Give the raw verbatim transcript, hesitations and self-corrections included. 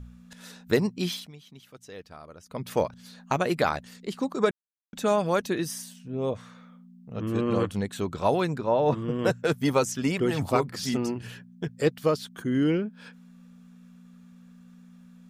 Wenn ich mich nicht verzählt habe, das kommt vor. Aber egal. Ich gucke über die Twitter. Heute ist, ja, das mm. wird heute nicht so grau in grau, mm. wie wir es lieben im Ruhrgebiet. Etwas kühl.